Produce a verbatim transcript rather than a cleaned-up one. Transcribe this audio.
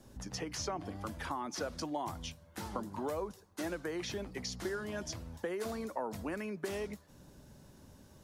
to take something from concept to launch. From growth, innovation, experience, failing, or winning big,